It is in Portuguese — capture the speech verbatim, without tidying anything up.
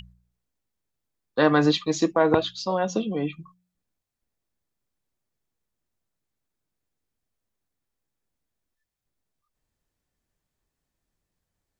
É, mas as principais acho que são essas mesmo.